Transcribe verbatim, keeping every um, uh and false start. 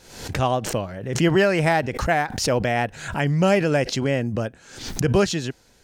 called for it. If you really had to crap so bad, I might have let you in, but the bushes are